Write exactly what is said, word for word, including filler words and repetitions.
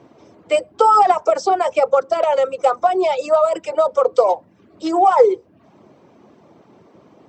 De todas las personas que aportaran a mi campaña, iba a ver que no aportó. Igual.